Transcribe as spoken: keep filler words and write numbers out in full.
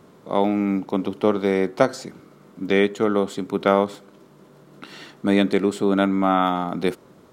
a un conductor de taxi. De hecho, los imputados, mediante el uso de un arma de